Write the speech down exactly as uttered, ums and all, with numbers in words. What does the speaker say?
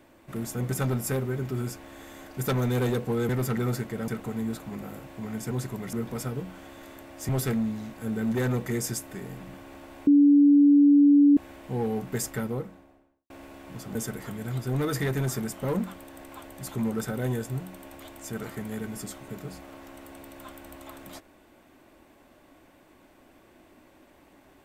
pero está empezando el server, entonces de esta manera ya podemos ver los aldeanos que queramos hacer con ellos, como, la, como en el server y con el server pasado. Hicimos el, el aldeano que es este o pescador, vamos a ver, se regenera. O sea, una vez que ya tienes el spawn, es como las arañas, ¿no? Se regeneran estos objetos.